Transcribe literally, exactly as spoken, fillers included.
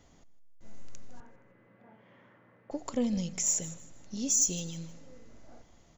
кукрыниксы есенин